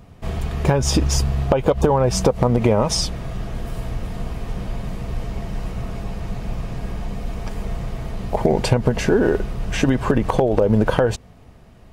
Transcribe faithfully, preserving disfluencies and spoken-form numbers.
Kind of spike up there when I step on the gas. Cool temperature. Should be pretty cold. I mean, the car's